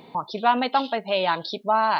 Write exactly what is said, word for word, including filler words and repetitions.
หมอคิดว่าไม่ต้องไปพยายามคิดว่า